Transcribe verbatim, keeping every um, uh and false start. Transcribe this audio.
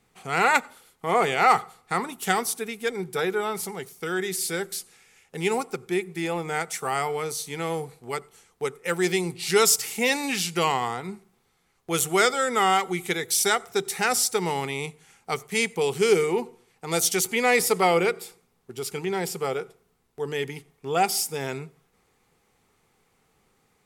Huh? Oh, yeah. How many counts did he get indicted on? Something like thirty-six. And you know what the big deal in that trial was? You know what, what everything just hinged on was whether or not we could accept the testimony of people who, and let's just be nice about it, we're just going to be nice about it, were maybe less than